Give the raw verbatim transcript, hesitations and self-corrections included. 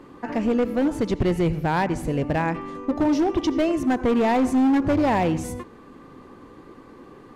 A relevância de preservar e celebrar o conjunto de bens materiais e imateriais,